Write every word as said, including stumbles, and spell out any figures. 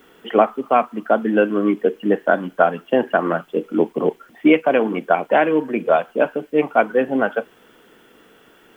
la sută aplicabilă în unitățile sanitare. Ce înseamnă acest lucru? Fiecare unitate are obligația să se încadreze în această